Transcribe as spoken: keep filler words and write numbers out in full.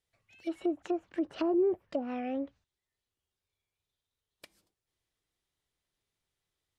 This is just pretend scaring.